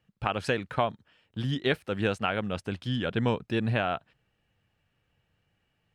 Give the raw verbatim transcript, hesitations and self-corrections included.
paradoksalt kom lige efter, vi havde snakket om nostalgi, og det må den her